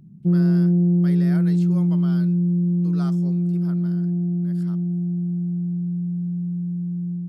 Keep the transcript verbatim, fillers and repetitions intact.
มาไปแล้วในช่วงประมาณตุลาคมที่ผ่านมานะครับ